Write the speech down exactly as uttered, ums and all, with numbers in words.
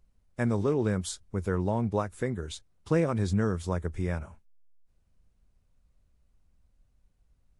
And the little imps, with their long black fingers, play on his nerves like a piano.